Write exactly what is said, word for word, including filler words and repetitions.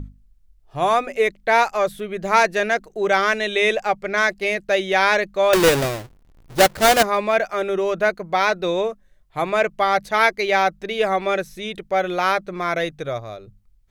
हम एकटा असुविधाजनक उड़ान लेल अपनाकेँ तैयार कऽ लेलहुँ जखन हमर अनुरोधक बादो हमर पाछाँक यात्री हमर सीट पर लात मारैत रहल।